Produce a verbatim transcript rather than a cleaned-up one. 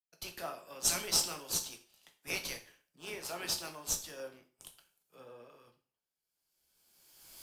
týka zamestnanosti. Viete, nie je zamestnanosť